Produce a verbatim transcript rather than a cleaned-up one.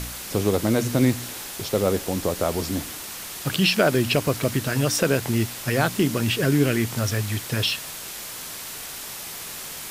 dolgokat megnehezíteni, és legalább egy ponttal távozni. A kisvárdai csapatkapitány azt szeretné, a játékban is előrelépne az együttes.